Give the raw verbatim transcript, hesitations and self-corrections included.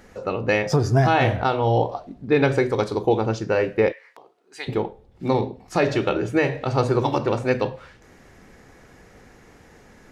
だったので、そうですね。はい。あの、連絡先とかちょっと交換させていただいて、選挙の最中からですね、賛成と頑張ってますねと。